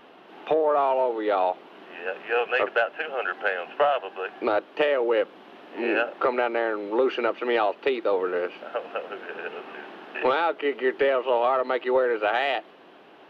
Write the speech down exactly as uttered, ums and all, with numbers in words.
pour it all over y'all. Yeah, you'll need uh, about two hundred pounds, probably. My tail whip. Yeah. Come down there and loosen up some of y'all's teeth over this. Oh, no, well, I'll kick your tail so hard I'll make you wear it as a hat.